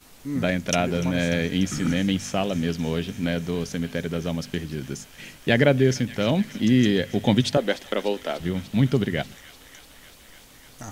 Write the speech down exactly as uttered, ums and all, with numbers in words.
hum, da entrada, né, em cinema, em sala mesmo hoje, né, do Cemitério das Almas Perdidas. E agradeço, então, e o convite está aberto para voltar, viu? Muito obrigado.